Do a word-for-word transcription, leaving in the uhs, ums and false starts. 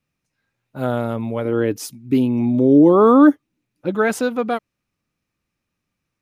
Um, whether it's being more aggressive about